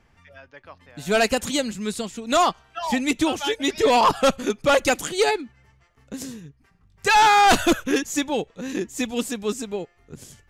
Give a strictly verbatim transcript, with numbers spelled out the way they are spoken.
D'accord, t'es à... Je vais à la quatrième, je me sens chaud. Non, non je fais demi-tour, je fais demi-tour. Pas à quatrième. Ah c'est bon, c'est bon, c'est bon, c'est bon.